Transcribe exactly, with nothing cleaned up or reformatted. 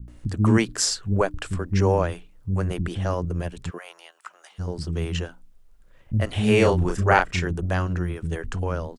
The Greeks wept for joy when they beheld the Mediterranean from the hills of Asia, and hailed with rapture the boundary of their toils.